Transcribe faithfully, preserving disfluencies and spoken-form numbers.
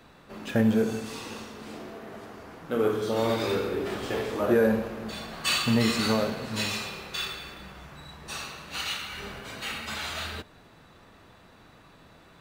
Change it. No, but it's on or it just change the light? Yeah. It needs to light. Yeah.